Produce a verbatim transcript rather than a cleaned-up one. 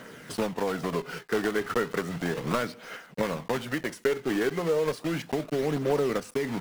svom proizvodu kad ga neko je prezentirao. Znaš, ono, hoćeš biti ekspert u jednome, ono skužiš koliko oni moraju rastegnuti